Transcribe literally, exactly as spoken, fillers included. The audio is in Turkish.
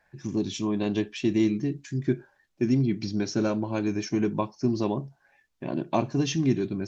Kızlar için oynanacak bir şey değildi. Çünkü dediğim gibi biz mesela mahallede şöyle baktığım zaman yani arkadaşım geliyordu